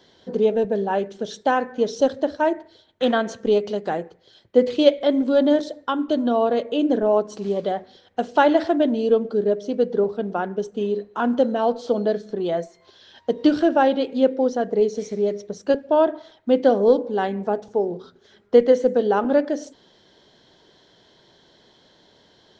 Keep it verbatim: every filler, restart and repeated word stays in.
Gedrewe beleid versterk deursigtigheid en aanspreeklikheid. Dit gee inwoners, amptenare en raadslede 'n veilige manier om korrupsie, bedrog en wanbestuur aan te meld sonder vrees. 'n Toegewyde e-posadres is reeds beskikbaar met 'n hulplyn wat volg. Dit is 'n belangrike